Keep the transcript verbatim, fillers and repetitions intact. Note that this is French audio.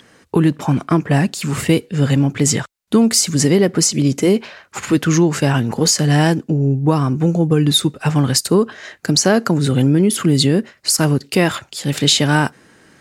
au lieu de prendre un plat qui vous fait vraiment plaisir. Donc, si vous avez la possibilité, vous pouvez toujours faire une grosse salade ou boire un bon gros bol de soupe avant le resto. Comme ça, quand vous aurez le menu sous les yeux, ce sera votre cœur qui réfléchira